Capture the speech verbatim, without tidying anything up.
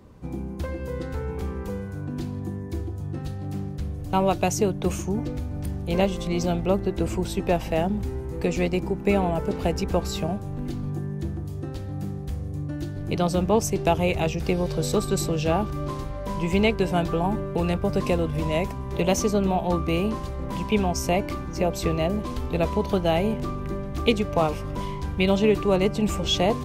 Là, on va passer au tofu. Et là, j'utilise un bloc de tofu super ferme que je vais découper en à peu près dix portions. Et dans un bol séparé, ajoutez votre sauce de soja, du vinaigre de vin blanc ou n'importe quel autre vinaigre, de l'assaisonnement Old Bay, du piment sec, c'est optionnel, de la poudre d'ail et du poivre. Mélangez le tout à l'aide d'une fourchette